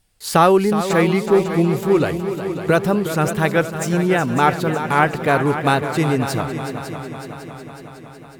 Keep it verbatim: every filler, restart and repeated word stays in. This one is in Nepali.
साओलिन शैलीको कुङ फूलाई प्रथम संस्थागत चिनियाँ मार्सल आर्टका रूपमा चिनिन्छ।